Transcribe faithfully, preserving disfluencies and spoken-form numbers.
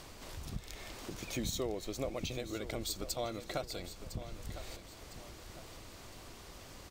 with the two saws. There's not much in it when it comes to the time of cutting.